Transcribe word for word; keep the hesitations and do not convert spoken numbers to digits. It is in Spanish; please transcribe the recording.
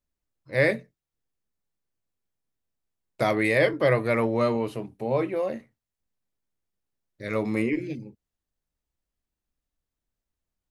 ¿Eh? Está bien, pero que los huevos son pollo, ¿eh? Es lo mismo.